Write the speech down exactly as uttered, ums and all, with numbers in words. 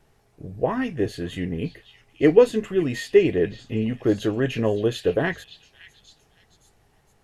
Why this is unique, it wasn't really stated in Euclid's original list of axes.